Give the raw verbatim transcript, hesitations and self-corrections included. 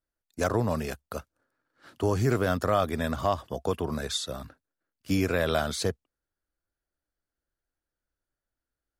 Ja runoniekka, tuo hirveän traaginen hahmo koturneissaan, kiireellään seppä.